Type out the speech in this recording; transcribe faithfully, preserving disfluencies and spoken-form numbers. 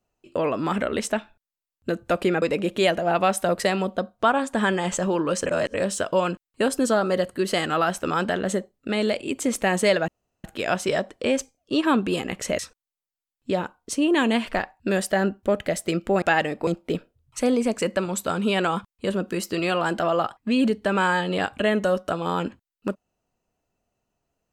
olla mahdollista. No toki mä kuitenkin kieltävää vastaukseen, mutta parastahan näissä hulluissa teorioissa on, jos ne saa meidät kyseenalaistamaan tällaiset meille itsestään selvätkin asiat, edes ihan pieneksi. Ja siinä on ehkä myös tämän podcastin päädyin pointti. Sen lisäksi, että musta on hienoa, jos mä pystyn jollain tavalla viihdyttämään ja rentouttamaan, mutta